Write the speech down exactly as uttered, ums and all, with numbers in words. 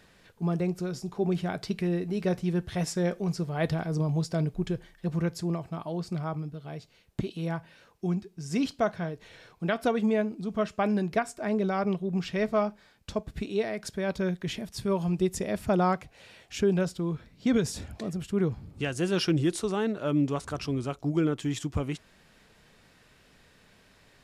wo man denkt, so ist ein komischer Artikel, negative Presse und so weiter. Also man muss da eine gute Reputation auch nach außen haben im Bereich P R und Sichtbarkeit. Und dazu habe ich mir einen super spannenden Gast eingeladen, Ruben Schäfer, Top-P R-Experte, Geschäftsführer am D C F-Verlag. Schön, dass du hier bist bei uns im Studio. Ja, sehr, sehr schön hier zu sein. Ähm, du hast gerade schon gesagt, Google natürlich super wichtig.